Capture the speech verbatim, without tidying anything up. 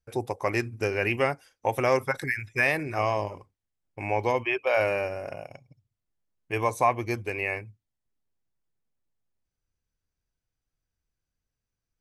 وتقاليد غريبة. هو في الأول فاكر إنسان اه الموضوع بيبقى بيبقى صعب جدا يعني.